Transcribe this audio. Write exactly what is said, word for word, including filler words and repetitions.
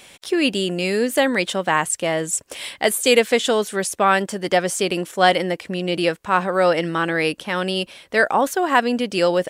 Q E D News, I'm Rachel Vasquez. As state officials respond to the devastating flood in the community of Pajaro in Monterey County, they're also having to deal with